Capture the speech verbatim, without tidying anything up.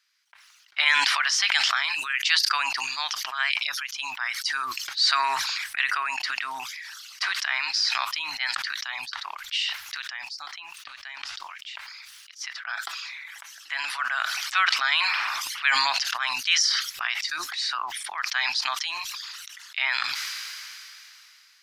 And for the second line, we're just going to multiply everything by two. So we're going to do two times nothing, then two times the torch, two times nothing, two times the torch, et cetera. Then for the third line, we're multiplying this by two, so four times nothing, and